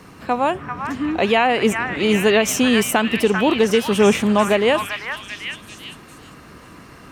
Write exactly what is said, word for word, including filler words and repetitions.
Хава. Угу. Я из, из России, из Санкт-Петербурга. Здесь уже очень много лет.